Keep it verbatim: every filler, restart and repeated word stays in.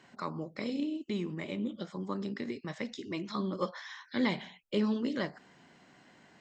Còn một cái điều mà em rất là phân vân trong cái việc mà phát triển bản thân nữa, đó là em hông biết là